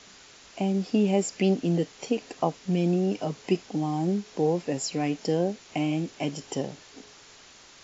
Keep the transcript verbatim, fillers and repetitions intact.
and he has been in the thick of many a big one both as writer and editor